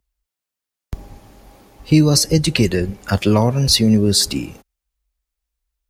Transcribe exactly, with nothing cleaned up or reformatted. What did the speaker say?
He was educated at Lawrence University.